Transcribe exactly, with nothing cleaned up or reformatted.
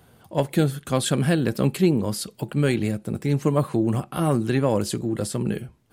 av kunskapssamhället omkring oss och möjligheterna till information har aldrig varit så goda som nu.